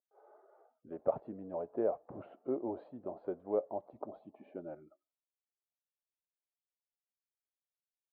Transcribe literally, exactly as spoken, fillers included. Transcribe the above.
Les partis minoritaires poussent eux aussi dans cette voie anticonstitutionnelle.